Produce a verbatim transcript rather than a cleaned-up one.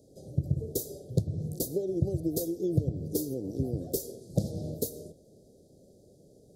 Very, it must be very even, even, even.